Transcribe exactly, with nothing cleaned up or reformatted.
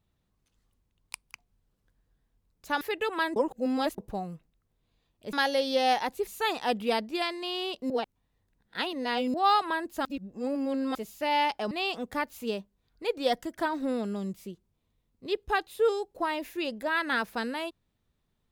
Tamfido man orkumu pon. Esmaleye ati sign aduade ne we. Ai na wo man tam munmun te se ne nkatie ne de keka ho no nti. Nipa tu kwan free Ghana afanan